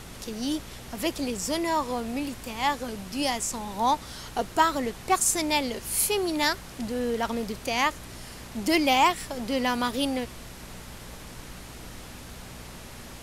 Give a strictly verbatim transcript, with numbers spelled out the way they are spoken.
accueilli avec les honneurs militaires dus à son rang par le personnel féminin de l'armée de terre, de l'air, de la marine